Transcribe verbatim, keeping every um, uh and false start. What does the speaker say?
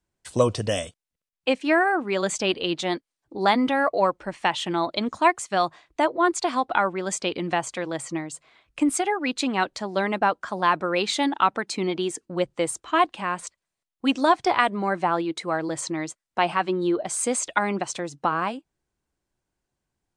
Flow today. If you're a real estate agent, lender, or professional in Clarksville that wants to help our real estate investor listeners, consider reaching out to learn about collaboration opportunities with this podcast. We'd love to add more value to our listeners by having you assist our investors buy,